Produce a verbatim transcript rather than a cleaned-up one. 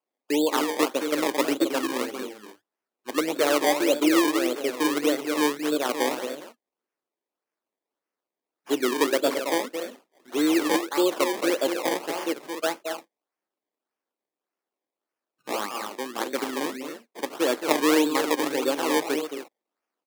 तो आपको कस्टमर कभी खत्म नहीं होंगे। मतलब में क्या होगा कि अभी सोशल मीडिया इन्फ्लुएंसर आते हैं जो बिल्कुल बता सकते हैं जो उसको सबसे अच्छा सबसे अच्छा हाँ तो मार्केटिंग में सबसे अच्छा जो मार्केटिंग होगा ना वो